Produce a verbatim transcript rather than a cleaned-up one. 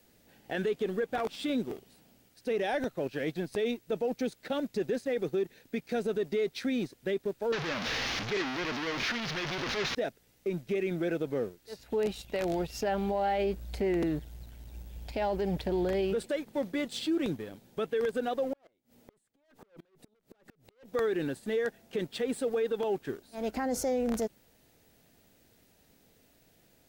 and they can rip out shingles. State agriculture agents say the vultures come to this neighborhood because of the dead trees. They prefer them. Getting rid of the old trees may be the first step in getting rid of the birds. Just wish there were some way to tell them to leave. The state forbids shooting them, but there is another way. A scarecrow made to look like a dead bird in a snare can chase away the vultures. And it kind of seems that